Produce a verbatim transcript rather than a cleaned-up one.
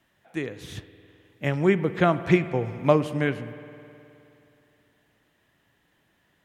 this, and we become people most miserable.